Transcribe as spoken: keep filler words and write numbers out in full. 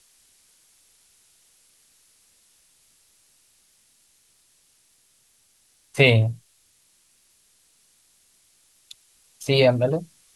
Sí, sí, ándale.